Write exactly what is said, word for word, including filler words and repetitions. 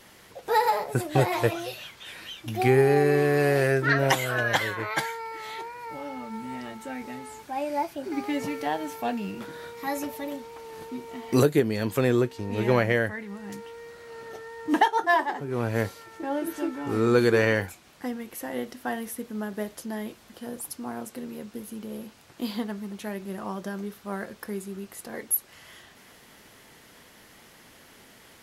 Good night. Oh man, sorry guys. Why are you laughing? Because your dad is funny. How's he funny? Look at me, I'm funny looking. Look yeah, at my hair. Pretty much. Look at my hair. Bella's still going. Look at the hair. I'm excited to finally sleep in my bed tonight because tomorrow's going to be a busy day and I'm going to try to get it all done before a crazy week starts.